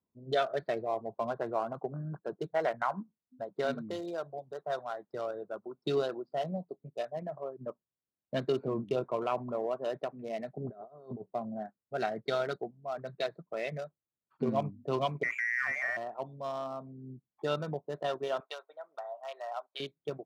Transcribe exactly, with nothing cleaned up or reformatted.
Do ở Sài Gòn, một phần ở Sài Gòn nó cũng thời tiết khá là nóng, mà chơi mấy Ừm. cái, ơ, môn thể thao ngoài trời vào buổi trưa hay buổi sáng á, tui cũng cảm thấy nó hơi nực, nên tui thường Ừm. chơi cầu lông đồ á, thì ở trong nhà nó cũng đỡ hơn một phần à, với lại chơi nó cũng, ơ, nâng cao sức khỏe nữa. Thường ông Ừm. thường ông là ông, ơ, chơi mấy môn thể thao kia ông chơi với nhóm bạn hay là ông chỉ chơi một